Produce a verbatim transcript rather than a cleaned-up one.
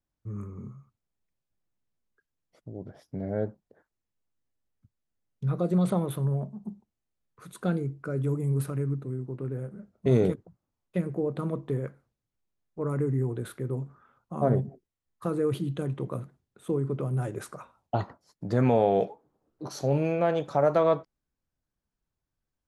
うん。そうですね。中島さんはそのふつかにいっかいジョギングされるということで、まあ、健、ええ、健康を保っておられるようですけど、あはい。の風邪をひいたりとかそういうことはないですか？あ、でも、そんなに体が